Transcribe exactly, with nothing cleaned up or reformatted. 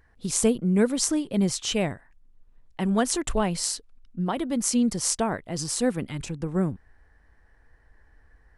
He sate nervously in his chair, and once or twice might have been seen to start as a servant entered the room.